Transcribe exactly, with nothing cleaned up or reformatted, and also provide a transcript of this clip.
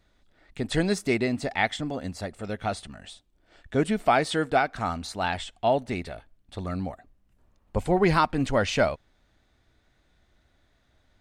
can turn this data into actionable insight for their customers. Go to Fiserv.com slash all data to learn more. Before we hop into our show,